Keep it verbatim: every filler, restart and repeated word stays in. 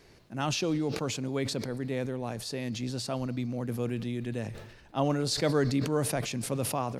And I'll show you a person who wakes up every day of their life saying, Jesus, I want to be more devoted to you today. I want to discover a deeper affection for the Father.